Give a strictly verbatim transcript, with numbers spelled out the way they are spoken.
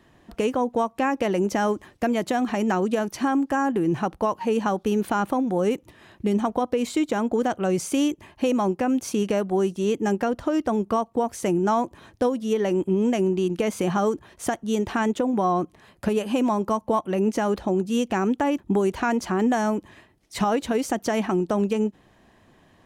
幾個國家嘅領袖今日將喺紐約參加聯合國氣候變化峰會。聯合國秘書長古特雷斯希望今次嘅會議能夠推動各國承諾到二零五零年嘅時候實現碳中和。佢亦希望各國領袖同意減低煤炭產量，採取實際行動應。